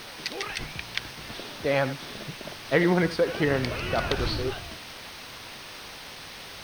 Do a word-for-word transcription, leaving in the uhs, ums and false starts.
Damn. Everyone except Kieran got put to sleep.